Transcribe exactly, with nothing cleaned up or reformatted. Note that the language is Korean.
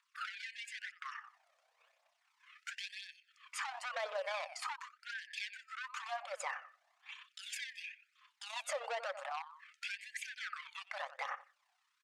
군량을 잡았다. 부대는 선조 말년에 소북과 계북으로 분열되자 이전에 이천과 더불어 대북 세력을 이끌었다.